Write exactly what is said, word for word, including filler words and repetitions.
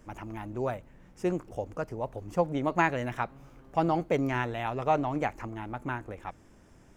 มาทำงานด้วยซึ่งผมก็ถือว่าผมโชคดีมากๆเลยนะครับเพราะน้องเป็นงานแล้วแล้วก็น้องอยากทำงานมากๆเลยครับ